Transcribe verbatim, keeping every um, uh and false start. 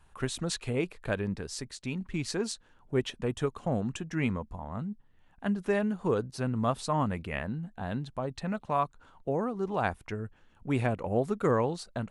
Christmas cake cut into sixteen pieces, which they took home to dream upon, and then hoods and muffs on again, and by ten o'clock, or a little after, we had all the girls and